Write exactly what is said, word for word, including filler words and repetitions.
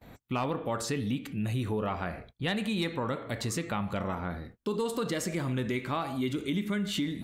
Flower pot से leak नहीं हो रहा है, यानी कि ये प्रोडक्ट अच्छे से काम कर रहा है। तो दोस्तों जैसे कि हमने देखा, ये जो एलिफेंट शील्ड